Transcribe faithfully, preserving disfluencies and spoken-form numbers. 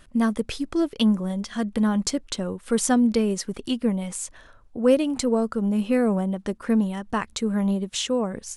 Now the people of England had been on tiptoe for some days with eagerness, waiting to welcome the heroine of the Crimea back to her native shores.